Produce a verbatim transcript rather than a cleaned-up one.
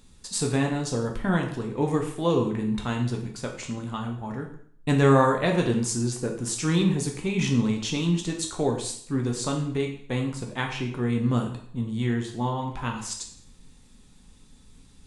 Savannas are apparently overflowed in times of exceptionally high water, and there are evidences that the stream has occasionally changed its course through the sun-baked banks of ashy gray mud in years long past.